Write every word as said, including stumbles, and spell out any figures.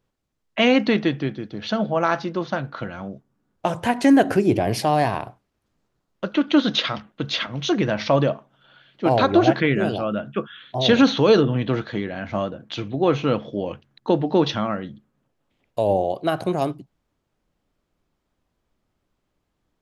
哎，对对对对对，生活垃圾都算可燃物，哦，它真的可以燃烧呀！呃，就就是强不强制给它烧掉，就是哦，原来是它都是可以这样。燃烧的，就其实哦所有的东西都是可以燃烧的，只不过是火够不够强而已。哦，那通常